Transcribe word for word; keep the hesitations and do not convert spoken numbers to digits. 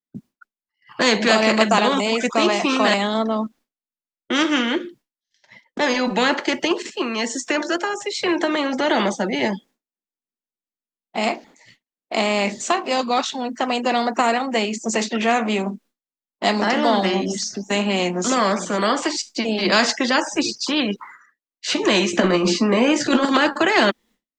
É, pior que é, é bom porque tem fim, coreano. Né? Uhum. Não, e o bom é porque tem fim. Esses tempos eu tava assistindo também os doramas, sabia? É? É, sabe, eu gosto muito também do dorama tailandês, não sei se tu já viu. É muito tailandês. Bom os enredos. Nossa, eu não assisti. Eu acho que eu já assisti chinês também. Chinês, que o normal é coreano.